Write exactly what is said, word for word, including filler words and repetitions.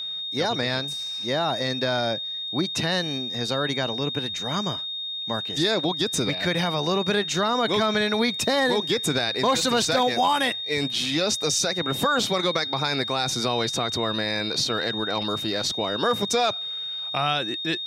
Yeah, man. Minutes. Yeah, and uh, week ten has already got a little bit of drama, Marcus. Yeah, we'll get to that. We could have a little bit of drama we'll, coming in week ten. We'll get to that. In Most of us second, don't want it. In just a second. But first, I want to go back behind the glass as always, talk to our man, Sir Edward L. Murphy, Esquire. Murph, what's up? Uh, it,